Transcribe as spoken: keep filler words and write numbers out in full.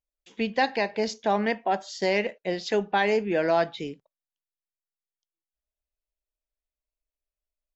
Sospita que aquest home pot ser el seu pare biològic.